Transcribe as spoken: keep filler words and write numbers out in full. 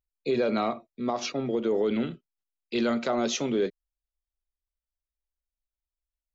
Elana, marchombre de renom, est l'incarnation de la